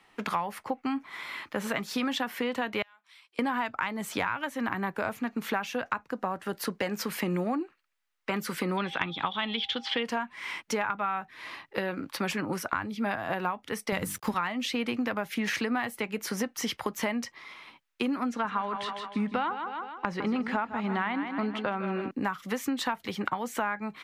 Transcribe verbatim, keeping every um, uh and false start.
drauf gucken. Das ist ein chemischer Filter, der innerhalb eines Jahres in einer geöffneten Flasche abgebaut wird zu Benzophenon. Benzophenon ist eigentlich auch ein Lichtschutzfilter, der aber äh, zum Beispiel in den U S A nicht mehr erlaubt ist. Der ist korallenschädigend, aber viel schlimmer ist, der geht zu siebzig Prozent in unsere Haut über, also in den Körper hinein. Und ähm, nach wissenschaftlichen Aussagen